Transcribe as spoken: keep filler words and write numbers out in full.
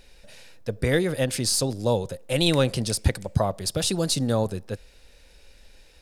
The barrier of entry is so low that anyone can just pick up a property, especially once you know that the